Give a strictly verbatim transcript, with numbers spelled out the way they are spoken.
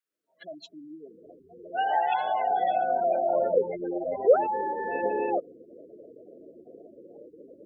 comes from you.